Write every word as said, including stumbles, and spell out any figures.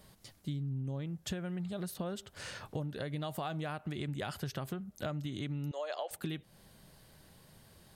die neunte, wenn mich nicht alles täuscht. Und äh, genau vor einem Jahr hatten wir eben die achte Staffel, ähm, die eben neu aufgelebt